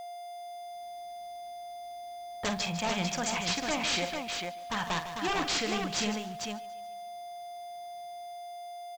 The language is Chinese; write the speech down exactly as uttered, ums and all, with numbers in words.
当全家人坐下吃饭时，爸爸又吃了一惊。